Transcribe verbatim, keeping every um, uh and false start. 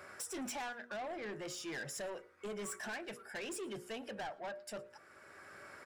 in town earlier this year, so it is kind of crazy to think about what took